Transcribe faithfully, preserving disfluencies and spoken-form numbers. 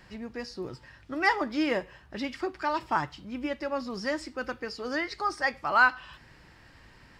de mil pessoas. No mesmo dia, a gente foi para o Calafate. Devia ter umas duzentas e cinquenta pessoas. A gente consegue falar